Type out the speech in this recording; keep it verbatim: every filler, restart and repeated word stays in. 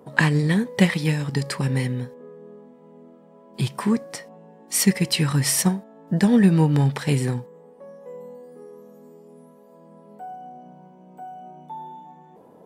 à l'intérieur de toi-même. Écoute ce que tu ressens dans le moment présent.